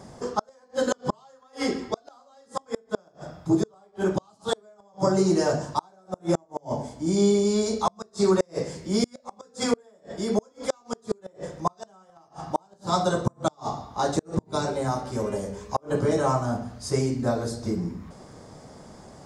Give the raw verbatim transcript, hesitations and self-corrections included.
അദ്ദേഹത്തിന്റെ പ്രായമായി വല്ലാതായ സമയത്ത് പുതിയതായിട്ടൊരു പാസ്റ്ററെ വേണം ആ പള്ളിയില്. ആരാന്നറിയാമോ? ഈ അമ്മച്ചിയുടെ ഈ അമ്മച്ചിയുടെ ഈ മോനിക്ക അമ്മച്ചിയുടെ മകനായ മാനസാന്തരപ്പെട്ട ആ ചെറുപ്പക്കാരനെ ആക്കി അവിടെ. അവന്റെ പേരാണ് സെയിന്റ് അഗസ്റ്റിൻ.